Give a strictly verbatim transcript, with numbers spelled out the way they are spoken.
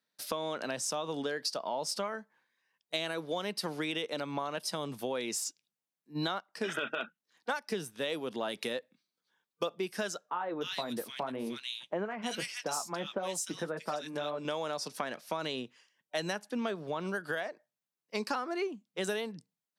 phone and I saw the lyrics to All Star, and I wanted to read it in a monotone voice, not because not because they would like it, but because I would find, I would it, find funny. it funny. And then I had and to I had stop, to stop myself, myself because, because I thought, I no, thought, no one else would find it funny. And that's been my one regret in comedy, is I didn't